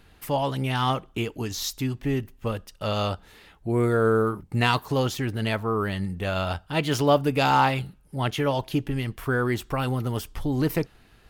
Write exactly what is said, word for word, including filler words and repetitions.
falling out. It was stupid, but uh, we're now closer than ever, and uh, I just love the guy. Want you to all keep him in prayer. He's probably one of the most prolific